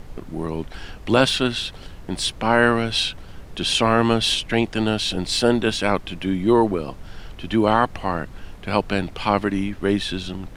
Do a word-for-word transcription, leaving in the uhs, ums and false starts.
world. Bless us, inspire us, disarm us, strengthen us, and send us out to do your will, to do our part, to help end poverty, racism,